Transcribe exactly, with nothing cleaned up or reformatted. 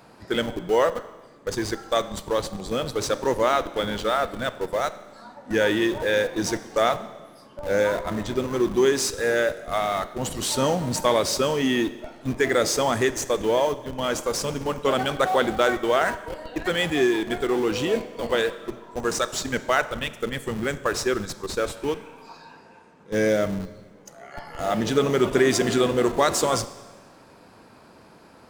do Telêmaco Borba, vai ser executado nos próximos anos, vai ser aprovado, planejado, né, aprovado, e aí é executado. É, a medida número dois é a construção, instalação e integração à rede estadual de uma estação de monitoramento da qualidade do ar e também de meteorologia. Então vai conversar com o CIMEPAR também, que também foi um grande parceiro nesse processo todo. É, a medida número três e a medida número quatro são as